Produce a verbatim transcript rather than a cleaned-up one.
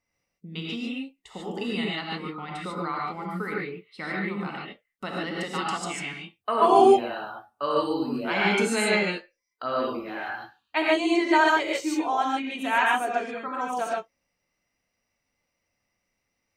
Mickey told Ian that they were going to go Rockborn free. He already knew about it. But Liv did not tell Sammy. Oh, yeah. Oh, yeah. I had to say it. Oh, yeah. And then he did not get too on Mickey's ass about doing criminal stuff.